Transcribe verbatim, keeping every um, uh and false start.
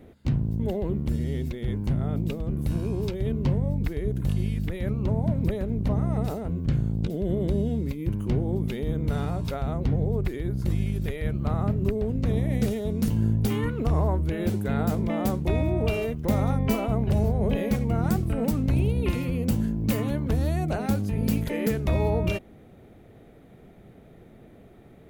Modele tanon fuen over kile lomen ban umir kovenaga modesile lanunen ino vergama bue klakla moe nanfulin temera zike nome